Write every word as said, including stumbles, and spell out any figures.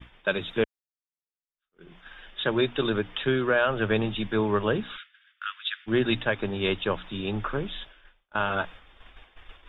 that is very true. So we've delivered two rounds of energy bill relief, uh, which have really taken the edge off the increase. Uh,